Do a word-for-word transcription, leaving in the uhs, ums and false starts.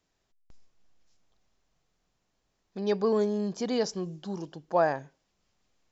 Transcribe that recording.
мне было неинтересно дура тупая